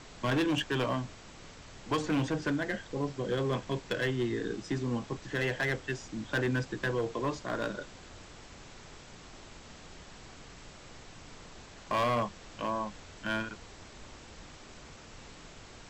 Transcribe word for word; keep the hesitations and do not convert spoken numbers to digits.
ما دي المشكلة اه. بص المسلسل نجح خلاص بقى، يلا نحط اي سيزون ونحط فيه اي حاجة بحيث نخلي الناس تتابع وخلاص على. اه اه, آه.